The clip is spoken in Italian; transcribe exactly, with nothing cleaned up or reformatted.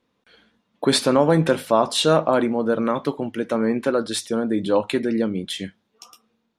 Questa nuova interfaccia ha rimodernato completamente la gestione dei giochi e degli amici.